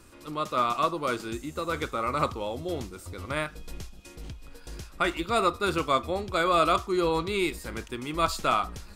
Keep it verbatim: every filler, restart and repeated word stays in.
またアドバイスいただけたらなとは思うんですけどね。はい、いかがだったでしょうか。今回は落葉に攻めてみました。